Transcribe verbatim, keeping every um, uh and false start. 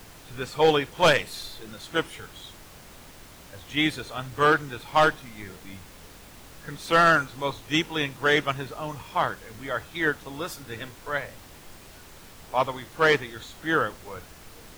to this holy place in the Scriptures, as Jesus unburdened his heart to you, the concerns most deeply engraved on his own heart, and we are here to listen to him pray. Father, we pray that your Spirit would